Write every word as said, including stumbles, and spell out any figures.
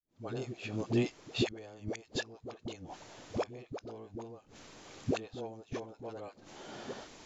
Малевич внутри себя имеет целую картину, поверх которой было нарисован черный квадрат.